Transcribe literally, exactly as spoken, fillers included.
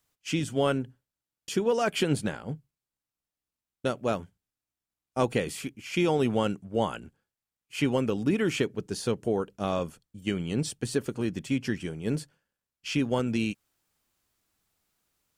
She's won two elections now. No, well, okay, she, she only won one. She won the leadership with the support of unions, specifically the teachers' unions. She won the